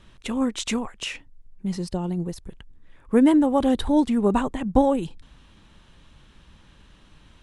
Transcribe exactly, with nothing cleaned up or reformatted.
"George, George," Missus Darling whispered, "remember what I told you about that boy?"